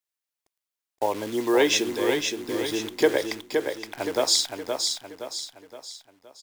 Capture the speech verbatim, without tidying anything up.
on enumeration day, day in Quebec, Quebec, and thus, and thus, and thus, and thus, and thus.